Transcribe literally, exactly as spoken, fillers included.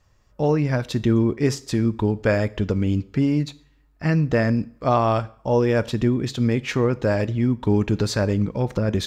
all you have to do is to go back to the main page, and then uh, all you have to do is to make sure that you go to the setting of the